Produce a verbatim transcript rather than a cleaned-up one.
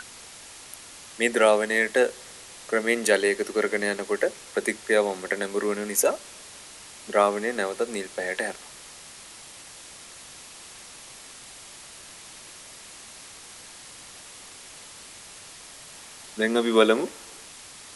මේ ද්‍රාවණයට ක්‍රමෙන් ජලය එකතු කරගෙන යනකොට ප්‍රතික්‍රියාව වමට නැඹුරු වෙන නිසා ද්‍රාවණය නැවතත් නිල් පැහැයට හැරෙනවා. දැන් අපි බලමු